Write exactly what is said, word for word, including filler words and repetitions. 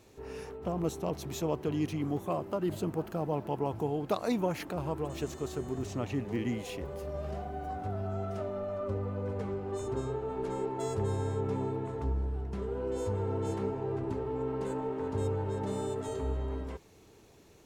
Tamhle stál spisovatel Jiří Mucha, tady jsem potkával Pavla Kohouta a i Vaška Havla. Všecko se budu snažit vylíčit.